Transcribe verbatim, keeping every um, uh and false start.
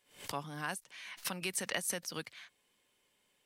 gesprochen hast, von G Z S Z zurück.